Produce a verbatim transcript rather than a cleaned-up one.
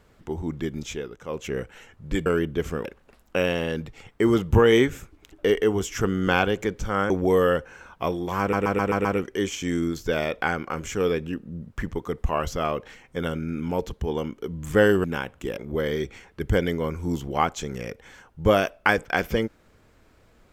people who didn't share the culture did very different. And it was brave. It, it was traumatic at times. There were a lot of, a lot of issues that I'm, I'm sure that you, people could parse out in a multiple, um, very not get way, depending on who's watching it. But I, I think